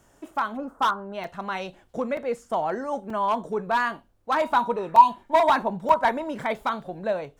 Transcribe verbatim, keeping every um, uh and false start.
ฟังให้ฟังเนี่ยทำไมคุณไม่ไปสอนลูกน้องคุณบ้างว่าให้ฟังคนอื่นบ้างเมื่อวานผมพูดไปไม่มีใครฟังผมเลย